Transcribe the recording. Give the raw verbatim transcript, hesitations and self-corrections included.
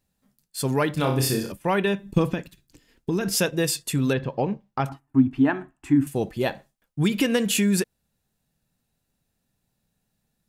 So right now this is a Friday, perfect. But let's set this to later on at three p m to four p m We can then choose